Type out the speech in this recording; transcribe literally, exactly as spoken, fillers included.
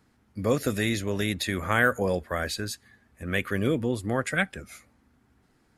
Both of these will lead to higher oil prices and make renewables more attractive.